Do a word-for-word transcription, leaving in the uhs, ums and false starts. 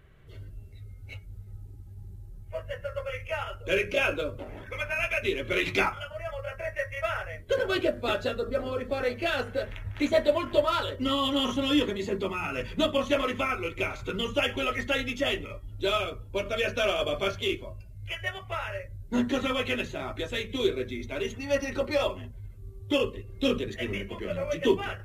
Forse è stato per il caldo. Per il caldo? Come sarebbe a dire per il caldo? Lavoriamo da tre settimane. Cosa vuoi che faccia? Dobbiamo rifare il cast. Ti sento molto male. No, no, sono io che mi sento male. Non possiamo rifarlo il cast. Non sai quello che stai dicendo. Joe, porta via sta roba, fa schifo. Che devo fare? Ma cosa vuoi che ne sappia? Sei tu il regista. Riscrivete il copione. Tutti, tutti riscrivono il copione oggi, tutti.